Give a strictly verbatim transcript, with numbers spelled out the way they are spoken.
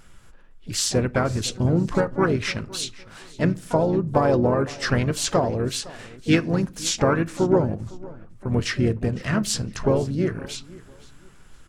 He set about his own preparations, and, followed by a large train of scholars, he at length started for Rome, from which he had been absent twelve years.